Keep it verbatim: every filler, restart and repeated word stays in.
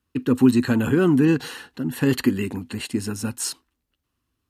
Obwohl sie keiner hören will, dann fällt gelegentlich dieser Satz.